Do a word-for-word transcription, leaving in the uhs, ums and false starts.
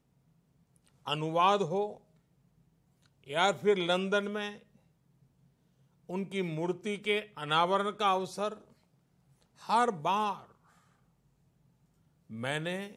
अनुवाद हो या फिर लंदन में उनकी मूर्ति के अनावरण का अवसर, हर बार मैंने